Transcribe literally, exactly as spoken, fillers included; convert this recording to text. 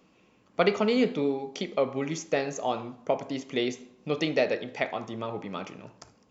but they continued to keep a bullish stance on properties plays noting that the impact on demand would be marginal